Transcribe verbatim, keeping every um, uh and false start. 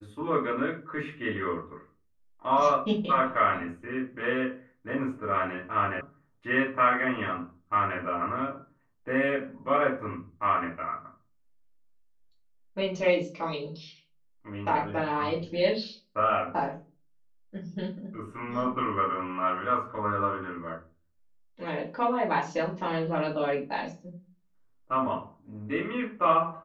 sloganı kış geliyordur. A. Stark hanesi, B. Lannister hane, hane C. Targaryen hanedanı, D. Baratheon hanedanı. Winter is coming. Starklara ait bir Stark. Stark. Isınma turları bunlar. Biraz kolay olabilir bak. Evet, kolay başlayalım. Sonra zora doğru gidersin. Tamam. Demirtaht